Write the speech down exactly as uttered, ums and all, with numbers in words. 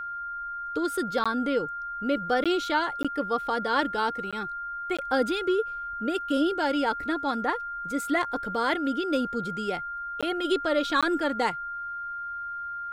तुस जानदे ओ में ब'रें शा इक वफादार गाह्क रेहां, ते अजें बी में केईं बारी आखना पौंदा ऐ जिसलै अखबार मिगी नेईं पुजदी ऐ। एह् मिगी परेशान करदा ऐ।